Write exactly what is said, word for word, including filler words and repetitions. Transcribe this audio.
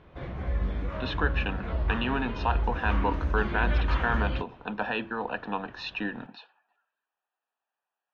Description: a new and insightful handbook for advanced experimental and behavioral economics students.